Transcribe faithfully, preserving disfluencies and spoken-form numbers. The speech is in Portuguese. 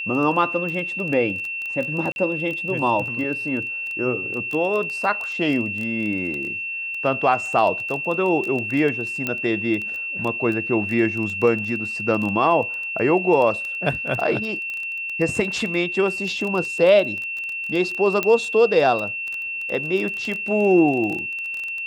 mas não matando gente do bem, sempre matando gente do mal, porque assim, eu, eu tô de saco cheio de tanto assalto. Então quando eu, eu vejo assim na T V uma coisa que eu vejo os bandidos se dando mal, aí eu gosto. Aí, recentemente eu assisti uma série, minha esposa gostou dela. É meio tipo